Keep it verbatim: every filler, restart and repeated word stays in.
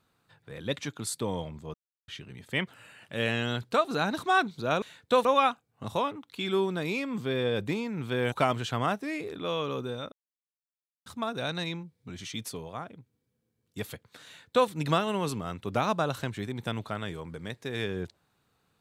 ו-Electrical Storm, ועוד שירים יפים. טוב, זה היה נחמד, זה היה טוב, לא רע, נכון? כאילו נעים ועדין וכמה ששמעתי, לא, לא יודע. נחמד, היה נעים, בלשישי צהריים. יפה. טוב, נגמר לנו הזמן. תודה רבה לכם שהייתם איתנו כאן היום. באמת